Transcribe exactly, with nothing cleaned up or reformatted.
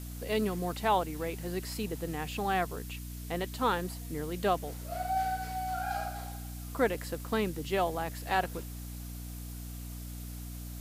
The annual mortality rate has exceeded the national average, and at times nearly doubled. Critics have claimed the jail lacks adequate